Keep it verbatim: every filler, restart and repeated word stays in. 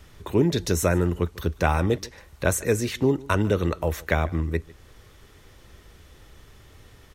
gründete seinen Rücktritt damit, dass er sich nun anderen Aufgaben widmete.